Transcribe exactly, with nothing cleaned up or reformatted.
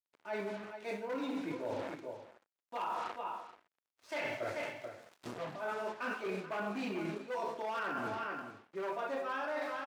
che l'Olimpico fa, fa sempre, sempre. Lo fanno anche i bambini di otto anni, glielo fate fare